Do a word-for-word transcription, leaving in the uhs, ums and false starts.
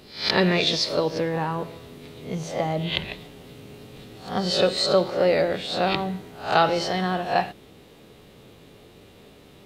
I might just filter it out instead. The soap's still clear, so obviously not effective.